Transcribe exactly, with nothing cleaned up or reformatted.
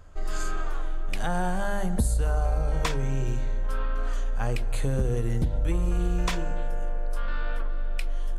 I'm sorry, I couldn't be